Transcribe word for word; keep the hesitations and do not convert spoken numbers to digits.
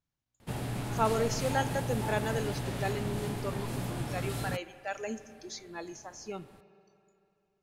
Favoreció la alta temprana del hospital en un entorno comunitario para evitar la institucionalización.